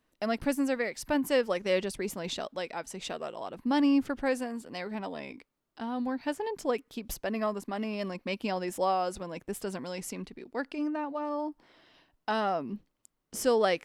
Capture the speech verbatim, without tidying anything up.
And like prisons are very expensive. Like they had just recently shelled, like obviously shelled out a lot of money for prisons, and they were kind of like, um, we're hesitant to like keep spending all this money and like making all these laws when like this doesn't really seem to be working that well. Um, so like